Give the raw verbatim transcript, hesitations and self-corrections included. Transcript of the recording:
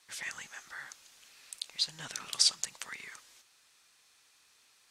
your family member. Here's another little something for you.